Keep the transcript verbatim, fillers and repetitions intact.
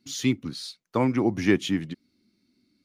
simples, tão de objetivo de